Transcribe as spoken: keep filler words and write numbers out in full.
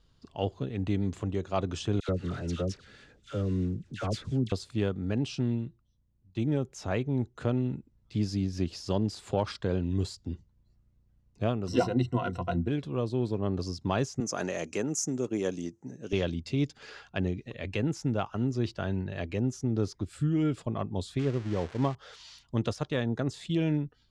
Auch in dem von dir grade geschilderten Einsatz, ähm, dazu, dass wir Menschen Dinge zeigen können, die sie sich sonst vorstellen müssten. Ja, und das ist ja Ja. nicht nur einfach ein Bild oder so, sondern das ist meistens eine ergänzende Reali Realität, eine ergänzende Ansicht, ein ergänzendes Gefühl von Atmosphäre, wie auch immer. Und das hat ja in ganz vielen